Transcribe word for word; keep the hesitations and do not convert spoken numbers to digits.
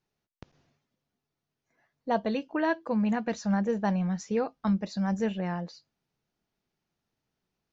La pel·lícula combina personatges d'animació amb personatges reals.